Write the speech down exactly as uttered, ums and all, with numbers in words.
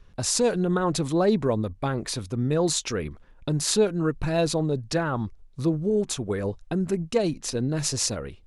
A certain amount of labour on the banks of the mill stream and certain repairs on the dam, the water wheel and the gate are necessary.